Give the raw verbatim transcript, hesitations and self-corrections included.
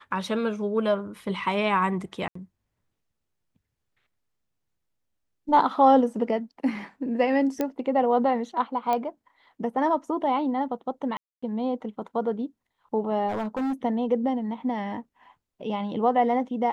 عشان مشغولة في الحياة عندك يعني. لا خالص بجد. زي ما انت شفت كده الوضع مش احلى حاجة. بس انا مبسوطة يعني ان انا فضفضت معاك كمية الفضفضة دي. وب- وهكون مستنية جدا ان احنا يعني الوضع اللي انا فيه ده